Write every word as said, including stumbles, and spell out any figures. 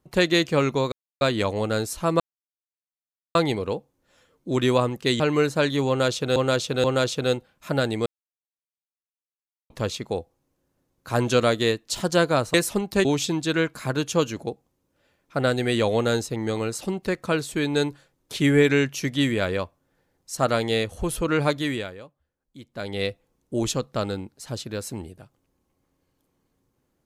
선택의 결과가 영원한 사망이므로 우리와 함께 삶을 살기 원하시는 원하시는 원하시는 하나님은 못하시고 간절하게 찾아가서 선택 무엇인지를 가르쳐주고 하나님의 영원한 생명을 선택할 수 있는 기회를 주기 위하여 사랑의 호소를 하기 위하여 이 땅에 오셨다는 사실이었습니다.